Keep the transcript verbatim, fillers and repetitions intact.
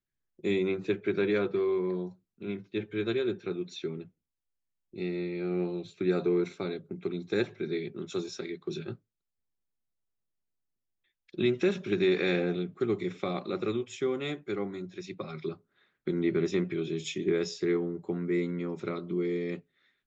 e in interpretariato, in interpretariato e traduzione. E ho studiato per fare appunto l'interprete, che non so se sai che cos'è. L'interprete è l- quello che fa la traduzione però mentre si parla. Quindi, per esempio, se ci deve essere un convegno fra due,